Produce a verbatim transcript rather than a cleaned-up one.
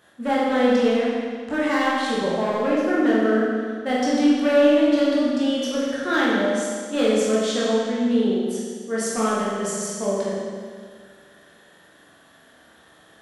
Then, my dear, perhaps you will always remember that to do brave and gentle deeds with kindness is what chivalry means," responded Missus Fulton.